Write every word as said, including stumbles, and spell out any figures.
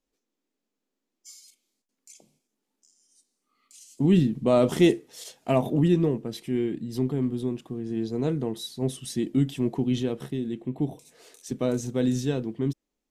Oui, bah après, alors oui et non, parce que ils ont quand même besoin de corriger les annales, dans le sens où c'est eux qui vont corriger après les concours. C'est pas, c'est pas les I A, donc même